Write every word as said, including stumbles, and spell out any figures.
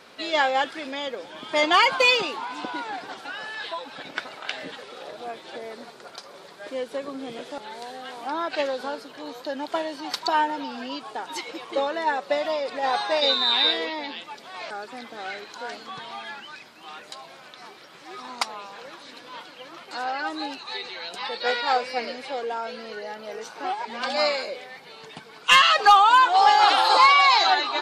Y a ver al primero. ¡Penalti! Y ese con quién está. Ah, pero sabes que usted no parece hispana, mijita. Todo le da, pere, le da pena, eh. Estaba sentada ahí. Ah, Dani. Qué pecado, están insolados. Mire, Daniel está. ¡Ah, no! ¡No!